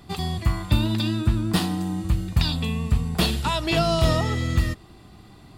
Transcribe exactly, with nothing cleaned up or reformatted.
I'm yours.